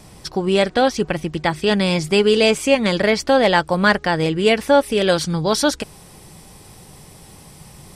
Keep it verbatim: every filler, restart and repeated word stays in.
Cubiertos y precipitaciones débiles, y en el resto de la comarca del Bierzo cielos nubosos que